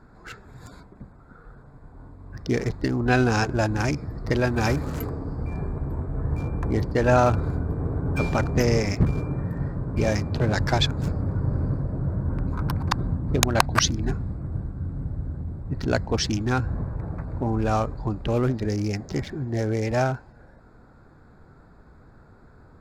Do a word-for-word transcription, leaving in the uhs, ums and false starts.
Aquí este, una lanai, este lanai. Y esta es la, la parte de adentro de la casa. Tenemos la cocina. Esta es la cocina con, la, con todos los ingredientes, nevera,